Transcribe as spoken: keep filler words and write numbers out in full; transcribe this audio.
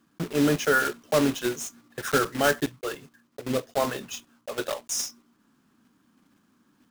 immature plumages differ markedly from the plumage of adults.